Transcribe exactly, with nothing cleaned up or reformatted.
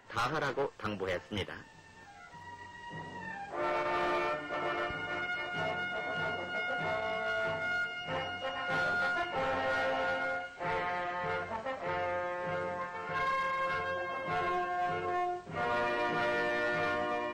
다 하라고 당부했습니다.